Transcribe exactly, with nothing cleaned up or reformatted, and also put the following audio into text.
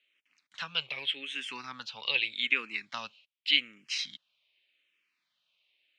他们当初是说他们从二零一六年到近期